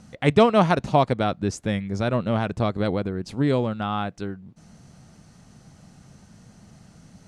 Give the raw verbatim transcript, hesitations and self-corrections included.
I don't know how to talk about this thing because I don't know how to talk about whether it's real or not. Or